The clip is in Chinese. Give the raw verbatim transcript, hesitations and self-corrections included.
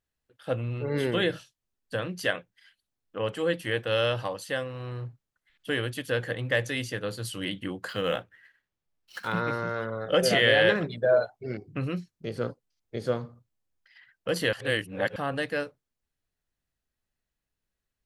很，所以嗯怎样讲，我就会觉得好像，所以我就觉得可应该这一些都是属于游客了，啊，而对呀对呀，那且，你的嗯，嗯哼，你说你说，而且对来看那个